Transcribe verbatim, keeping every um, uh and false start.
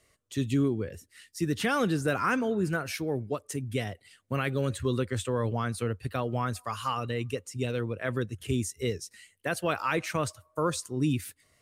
to do it with. See, the challenge is that I'm always not sure what to get when I go into a liquor store or a wine store to pick out wines for a holiday, get together, whatever the case is. That's why I trust First Leaf